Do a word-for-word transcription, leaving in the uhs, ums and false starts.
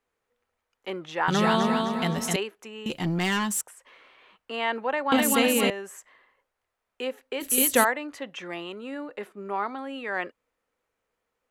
in general, general and the safety and masks. And what I want to say is, if it's, it's starting to drain you, if normally you're an